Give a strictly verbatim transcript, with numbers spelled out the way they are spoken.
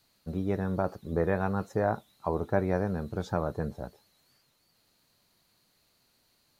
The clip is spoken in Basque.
Langileren bat bereganatzea aurkaria den enpresa batentzat.